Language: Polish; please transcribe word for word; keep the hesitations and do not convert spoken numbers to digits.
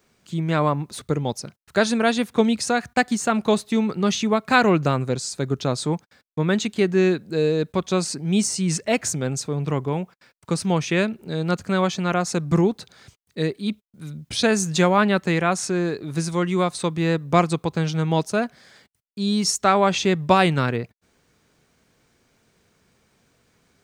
miała supermoce. W każdym razie w komiksach taki sam kostium nosiła Carol Danvers swego czasu. W momencie, kiedy y, podczas misji z X-Men swoją drogą w kosmosie y, natknęła się na rasę Brut y, i przez działania tej rasy wyzwoliła w sobie bardzo potężne moce i stała się binary.